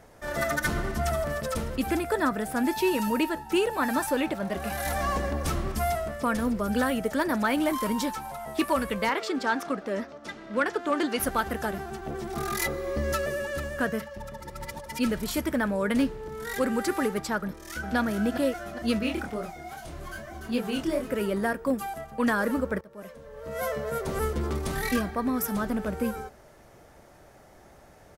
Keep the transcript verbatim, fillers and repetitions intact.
இத்தனைக்கும் நான் அவரை சந்திச்சு என் முடிவை தீர்மானமா சொல்லிட்டு வந்திருக்கேன். பணம் பங்களா இதுக்கெல்லாம் நான் மயங்கலன்னு தெரிஞ்சு இப்போ உனக்கு டைரக்ஷன் சான்ஸ் கொடுத்து உனக்கு தோண்டல் வீச பாத்திருக்காரு. கதிர், இந்த விஷயத்துக்கு நம்ம உடனே ஒரு முற்றுப்புள்ளி வச்சாகணும். நாம இன்னைக்கே என் வீட்டுக்கு போறோம். என் வீட்டுல இருக்கிற எல்லாருக்கும் உன்னை அறிமுகப்படுத்த போறேன். என் அப்பா அம்மாவை சமாதானப்படுத்தி